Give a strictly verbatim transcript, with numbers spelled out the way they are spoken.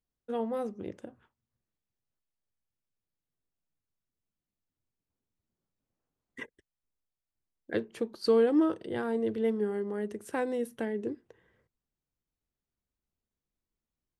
Olmaz mıydı? Evet, çok zor ama yani bilemiyorum artık. Sen ne isterdin?